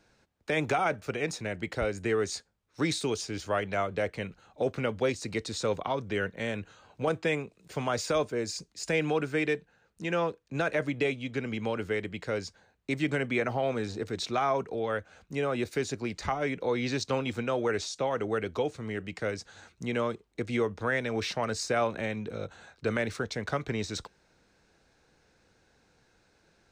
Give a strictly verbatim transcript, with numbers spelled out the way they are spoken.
Thank God for the internet, because there is resources right now that can open up ways to get yourself out there. And one thing for myself is staying motivated. You know, not every day you're going to be motivated, because if you're going to be at home, is if it's loud, or, you know, you're physically tired, or you just don't even know where to start or where to go from here, because, you know, if you're a brand and was trying to sell, and uh, the manufacturing companies is